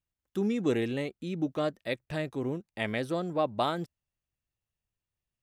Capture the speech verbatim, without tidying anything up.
तुमी बरयल्लें इ बूकांत एकठांय करून ऍमेझॉन वा बार्न्स